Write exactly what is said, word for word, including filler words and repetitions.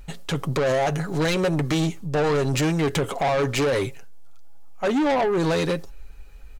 took Brad. Raymond B. Boren Junior took R J. Are you all related?